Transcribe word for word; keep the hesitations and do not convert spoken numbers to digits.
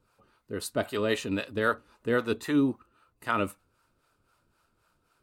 There's speculation that they're they're the two kind of